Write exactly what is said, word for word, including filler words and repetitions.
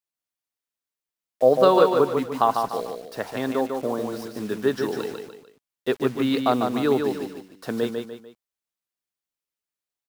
Although it would be possible to handle coins individually, it would be unwieldy to make